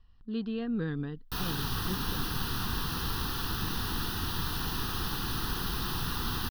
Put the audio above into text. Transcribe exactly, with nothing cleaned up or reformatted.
Lydia murmured and listened.